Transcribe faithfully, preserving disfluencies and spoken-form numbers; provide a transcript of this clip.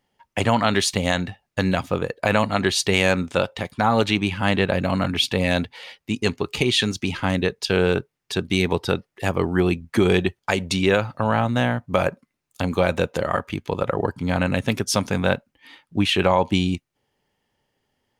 I don't understand enough of it. I don't understand the technology behind it. I don't understand the implications behind it to to be able to have a really good idea around there. But I'm glad that there are people that are working on it. And I think it's something that we should all be